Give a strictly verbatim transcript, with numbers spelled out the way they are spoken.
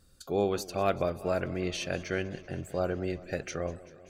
The score was tied by Vladimir Shadrin and Vladimir Petrov.